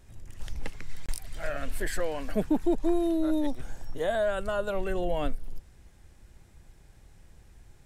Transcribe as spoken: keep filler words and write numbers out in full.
And fish on. Yeah, another little one.